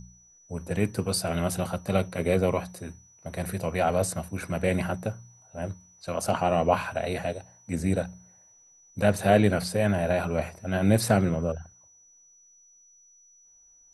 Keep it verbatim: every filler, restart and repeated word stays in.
وابتديت تبص يعني مثلا خدت لك اجازه ورحت مكان فيه طبيعه بس ما فيهوش مباني حتى، تمام، سواء صحراء بحر اي حاجه جزيره، ده بيتهيألي نفسيا هيريح الواحد. انا نفسي اعمل الموضوع ده.